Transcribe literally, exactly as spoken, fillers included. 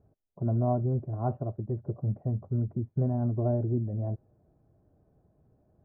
كنا بنقعد يمكن عشرة في الديسك، كنا كان كنا اسمنا يعني صغير جدا يعني.